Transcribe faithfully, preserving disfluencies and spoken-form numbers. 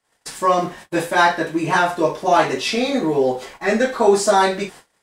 from the fact that we have to apply the chain rule and the cosine